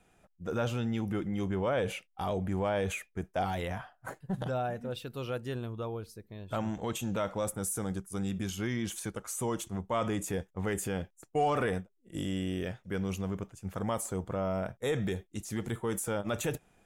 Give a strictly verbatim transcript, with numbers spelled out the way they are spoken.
Даже не, уби- не убиваешь, а убиваешь, пытая. Да, это вообще тоже отдельное удовольствие, конечно. Там очень, да, классная сцена, где ты за ней бежишь, все так сочно, вы падаете в эти споры, и тебе нужно выпытать информацию про Эбби, и тебе приходится начать